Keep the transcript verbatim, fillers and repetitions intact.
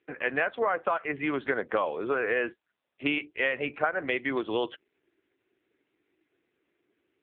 and that's where I thought Izzy was going to go. Is, is he and he kind of maybe was a little. Too